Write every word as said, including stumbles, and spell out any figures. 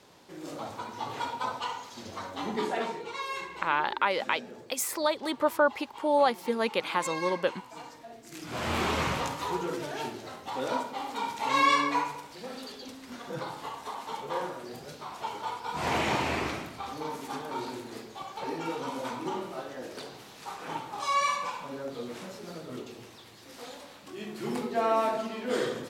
Uh, I, I I slightly prefer Peekpool. I feel like it has a little bit... 이 등자 길이를